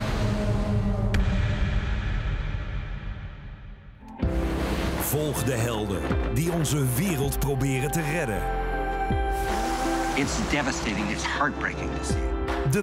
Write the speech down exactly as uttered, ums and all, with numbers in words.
Volg de helden die onze wereld proberen te redden. It's devastating, it's heartbreaking to see.